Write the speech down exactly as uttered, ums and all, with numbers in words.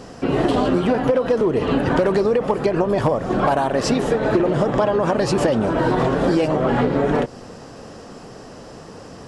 Y yo espero que dure, espero que dure porque es lo mejor para Arrecife y lo mejor para los arrecifeños. Y en